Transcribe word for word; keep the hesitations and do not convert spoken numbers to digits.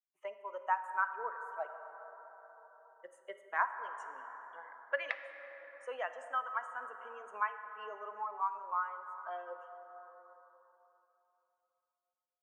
thankful that that's not yours. Like, it's it's baffling to me. But anyways, so yeah, just know that my son's opinions might be a little more along the lines of